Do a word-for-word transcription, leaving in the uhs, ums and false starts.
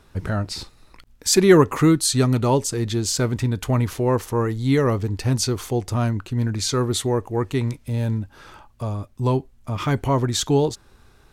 my parents. Cydia recruits young adults ages seventeen to twenty-four for a year of intensive full-time community service work, working in uh, low, uh, high-poverty schools.